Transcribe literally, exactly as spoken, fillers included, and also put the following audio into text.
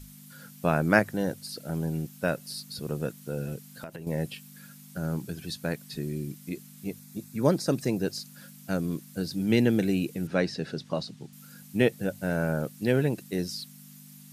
via magnets. I mean, that's sort of at the cutting edge um, with respect to, you, you, you want something that's um, as minimally invasive as possible. Ne uh, Neuralink is